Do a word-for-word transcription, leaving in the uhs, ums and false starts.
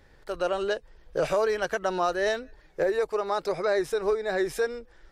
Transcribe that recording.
tadaran le xooliina ka dhamaadeen iyakuna maanta waxba haysan hooyina haysan